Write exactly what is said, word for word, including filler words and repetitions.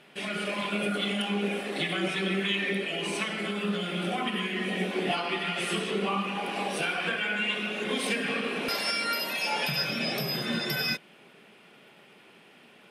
qui va se dérouler en cinq minutes, dans trois minutes, l'arbitre de ce combat, c'est Abdelhadi Oussena.